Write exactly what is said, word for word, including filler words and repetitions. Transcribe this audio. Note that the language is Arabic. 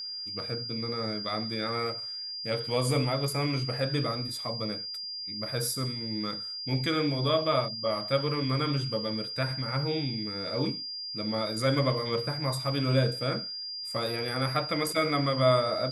مش بحب ان انا يبقى عندي انا، يعني كنت بهزر معاك بس انا مش بحب يبقى عندي صحاب بنات. بحس م- ممكن الموضوع ب- بعتبره ان انا مش ببقى مرتاح معاهم قوي، لما زي ما ببقى مرتاح مع اصحابي الولاد، فاهم؟ فيعني انا حتى مثلا لما